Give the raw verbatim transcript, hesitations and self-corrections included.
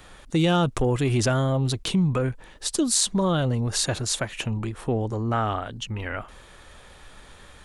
The yard porter, his arms akimbo, stood smiling with satisfaction before the large mirror.